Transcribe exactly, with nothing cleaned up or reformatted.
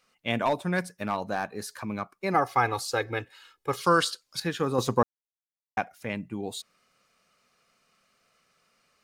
and alternates, and all that is coming up in our final segment. But first, today's show is also brought at FanDuel.